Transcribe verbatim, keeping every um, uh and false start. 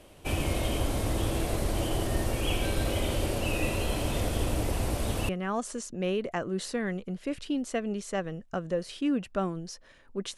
The analysis made at Lucerne in fifteen seventy-seven of those huge bones, which